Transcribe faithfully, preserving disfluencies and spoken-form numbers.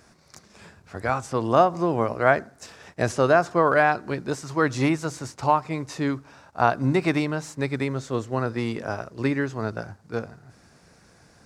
For God so loved the world, right? And so that's where we're at. We, this is where Jesus is talking to uh, Nicodemus. Nicodemus was one of the uh, leaders, one of the, the